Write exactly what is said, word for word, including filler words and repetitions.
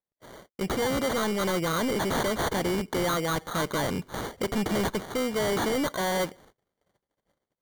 Interior Design one oh one is a self-study D I Y program. It contains the full version of